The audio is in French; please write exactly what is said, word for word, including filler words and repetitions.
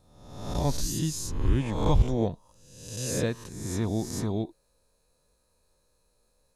trente-six rue du Port Jouan, sept zéro zéro